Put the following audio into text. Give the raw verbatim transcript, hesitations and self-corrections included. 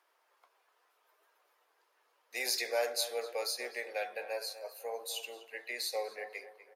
These demands were perceived in London as affronts to British sovereignty.